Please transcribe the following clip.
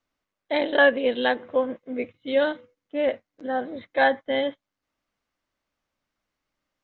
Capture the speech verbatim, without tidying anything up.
És a dir, la convicció que la rescat és